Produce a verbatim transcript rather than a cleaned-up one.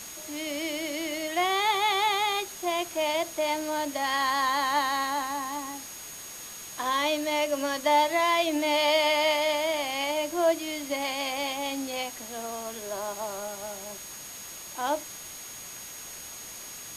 Ül egy fekete madár, állj meg, madár, állj meg, hogy üzenjek róla.